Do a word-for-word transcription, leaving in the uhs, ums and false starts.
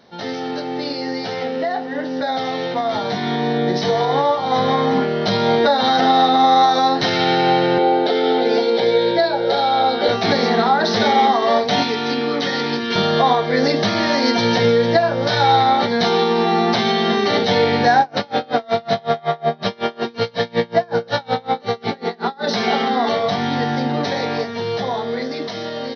The feeling you never felt, but it's all about us. We got lost and playing our song. Do you think we're ready? Oh, I'm really feeling to hear that loud. Hear that loud. Hear that loud. Playing our song. Do you think we're ready? Oh, I'm really feeling